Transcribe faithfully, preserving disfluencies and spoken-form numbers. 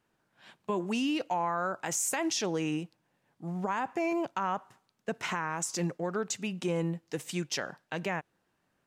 But we are essentially wrapping up the past in order to begin the future. Again,